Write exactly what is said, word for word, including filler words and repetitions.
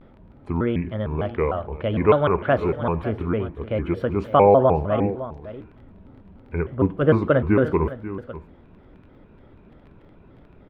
three, and then let go. Okay, you don't want to press it one, two, three. Okay, just, so just follow along. Ready? And it, what this is going to do is going to